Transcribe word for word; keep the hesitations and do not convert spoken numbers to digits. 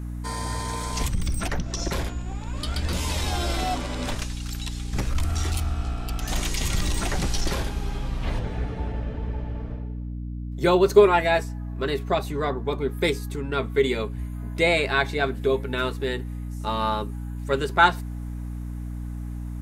Yo, what's going on, guys? My name is Prophecy Robert. Welcome your faces to another video. Today, I actually have a dope announcement. Um, for this past